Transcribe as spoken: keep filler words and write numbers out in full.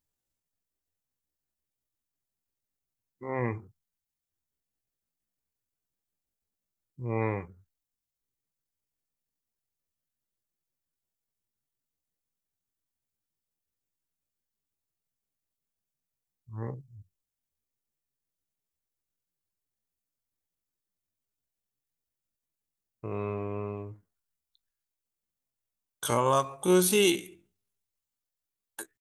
Hmm, hmm, hmm, hmm. Kalau aku sih